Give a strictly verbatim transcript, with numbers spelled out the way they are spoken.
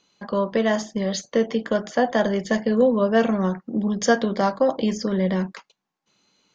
kooperazio estetikotzat har ditzakegu Gobernuak bultzatutako itzulerak.